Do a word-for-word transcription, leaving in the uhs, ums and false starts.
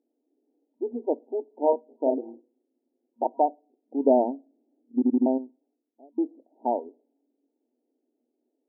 This is a food court selling tapak kuda behind this house.